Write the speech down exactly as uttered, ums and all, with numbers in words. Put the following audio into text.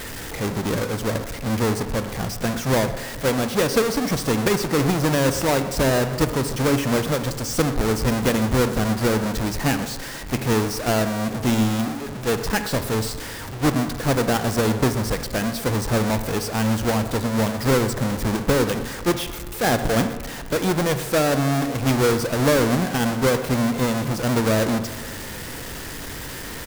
video as well. Enjoys the podcast. Thanks, Rob, very much. Yeah, so it's interesting. Basically, he's in a slight uh, difficult situation where it's not just as simple as him getting broadband drilled into his house, because um, the the tax office wouldn't cover that as a business expense for his home office, and his wife doesn't want drills coming through the building, which, fair point. But even if um, he was alone and working in his underwear,